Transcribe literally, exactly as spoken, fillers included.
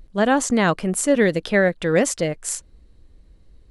Let us now consider the characteristics.